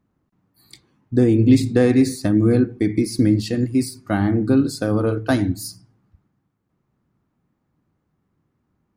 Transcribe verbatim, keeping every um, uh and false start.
The English diarist Samuel Pepys mentions his triangle several times.